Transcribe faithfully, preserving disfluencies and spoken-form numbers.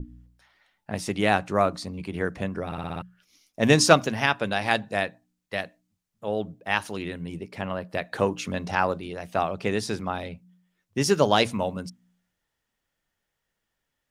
And I said, yeah, drugs. And you could hear a pin drop. And then something happened. I had that, that old athlete in me, that kind of like that coach mentality. I thought, okay, this is my, these are the life moments.